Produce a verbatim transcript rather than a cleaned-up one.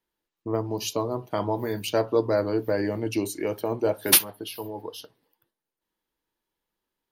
و مشتاقم تمام امشب را برای بیان جزئیات آن در خدمت شما باشم.